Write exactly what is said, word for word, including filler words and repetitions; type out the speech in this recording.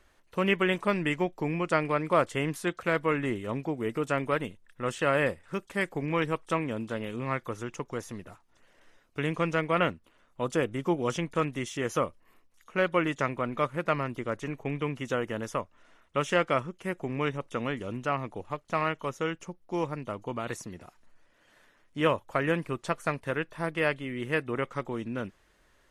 토니 블링컨 미국 국무장관과 제임스 클래벌리 영국 외교장관이 러시아의 흑해 곡물 협정 연장에 응할 것을 촉구했습니다. 블링컨 장관은 어제 미국 워싱턴 디씨에서 클래벌리 장관과 회담한 뒤 가진 공동 기자회견에서 러시아가 흑해 곡물 협정을 연장하고 확장할 것을 촉구한다고 말했습니다. 이어 관련 교착 상태를 타개하기 위해 노력하고 있는